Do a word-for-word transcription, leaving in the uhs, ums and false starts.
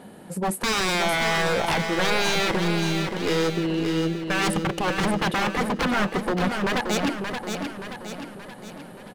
gusta ayudar y todo eso, porque yo casi como que fumo fuera.